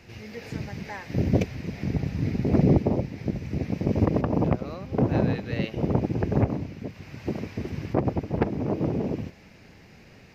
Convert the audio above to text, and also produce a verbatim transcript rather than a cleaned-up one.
Nindot sa mata. Oh, bye bye.